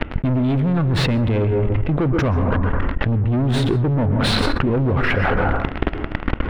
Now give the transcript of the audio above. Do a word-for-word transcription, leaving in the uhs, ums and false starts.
In the evening of the same day, he got drunk and abused the monks to a washer.